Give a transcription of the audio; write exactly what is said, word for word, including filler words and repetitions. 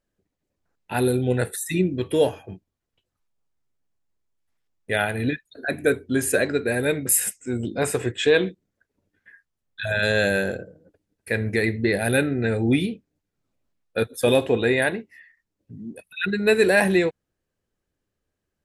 على المنافسين بتوعهم. يعني لسه اجدد لسه اجدد اعلان بس للاسف اتشال. آه كان جايب اعلان وي اتصالات ولا ايه يعني، عن النادي الاهلي.